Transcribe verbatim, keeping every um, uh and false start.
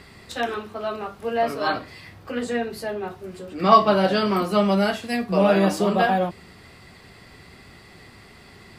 چنم خدا مقبول است و کل جای بسیار مقبول جور. ما پدر جان منظم آماده نشدیم. ما یه صبح بخیر.